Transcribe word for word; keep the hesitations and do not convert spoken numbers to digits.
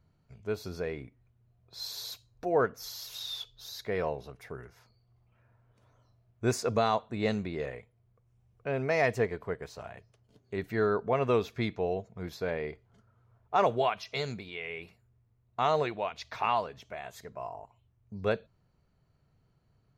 This is a sports scales of truth. This about the N B A. And may I take a quick aside? If you're one of those people who say, I don't watch N B A, I only watch college basketball. But